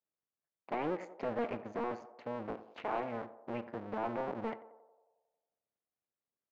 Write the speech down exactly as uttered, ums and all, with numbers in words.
Thanks to the exhaust tube of Chaya, we could double the